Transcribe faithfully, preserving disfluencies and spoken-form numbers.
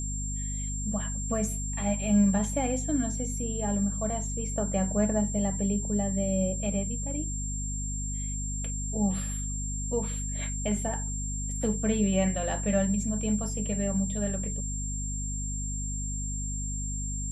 Buah, pues a- en base a eso, no sé si a lo mejor has visto o te acuerdas de la película de Hereditary. Uf, uf, esa sufrí viéndola, pero al mismo tiempo sí que veo mucho de lo que tú